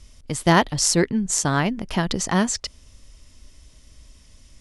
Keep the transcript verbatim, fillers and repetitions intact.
"Is that a certain sign?" the Countess asked.